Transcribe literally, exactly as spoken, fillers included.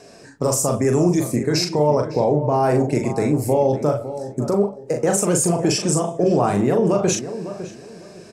para saber onde fica a escola, qual o bairro, o que, que tem em volta. Então, essa vai ser uma pesquisa online. E ela não vai pesquisar